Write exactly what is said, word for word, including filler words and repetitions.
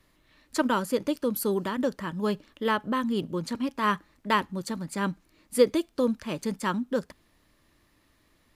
Trong đó, diện tích tôm sú đã được thả nuôi là ba nghìn bốn trăm héc ta, đạt một trăm phần trăm. Diện tích tôm thẻ chân trắng được